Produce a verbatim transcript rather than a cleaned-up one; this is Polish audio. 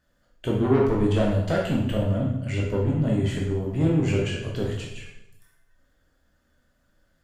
To było powiedziane takim tonem, że powinno jej się było wielu rzeczy odechcieć.